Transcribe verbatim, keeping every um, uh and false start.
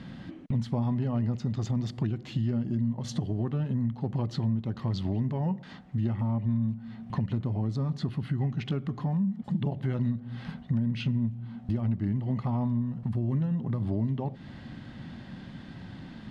Und zwar haben wir ein ganz interessantes Projekt hier in Osterode in Kooperation mit der Kreiswohnbau. Wir haben komplette Häuser zur Verfügung gestellt bekommen. Und dort werden Menschen, die eine Behinderung haben, wohnen oder wohnen dort.